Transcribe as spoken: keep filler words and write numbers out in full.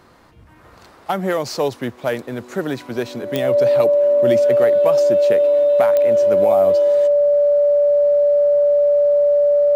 I'm here on Salisbury Plain in the privileged position of being able to help release a great busted chick back into the wild.